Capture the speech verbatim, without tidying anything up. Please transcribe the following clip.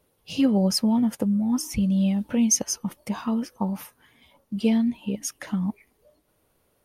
He was one of the most senior princes of the House of Genghis Khan.